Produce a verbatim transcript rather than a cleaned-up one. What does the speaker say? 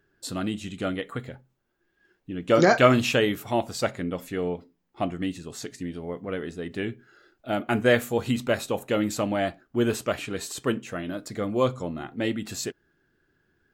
and I need you to go and get quicker. You know, go yeah. go and shave half a second off your one hundred meters or sixty meters or whatever it is they do. Um, and therefore, he's best off going somewhere with a specialist sprint trainer to go and work on that, maybe to sit